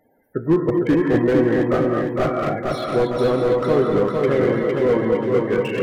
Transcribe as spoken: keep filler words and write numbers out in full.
A group of people mainly backpacks walk down a corridor carrying luggage.